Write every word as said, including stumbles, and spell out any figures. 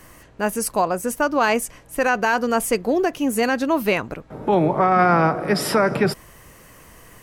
Nas escolas estaduais, será dado na segunda quinzena de novembro. Bom, a, essa questão